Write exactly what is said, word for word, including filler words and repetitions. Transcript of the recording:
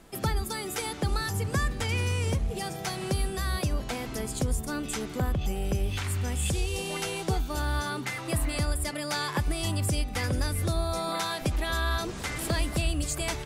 Избавил свою светом от темноты. Я вспоминаю это с чувством теплоты. Спасибо вам, я смелость обрела отныне всегда назло ветрам. В своей мечте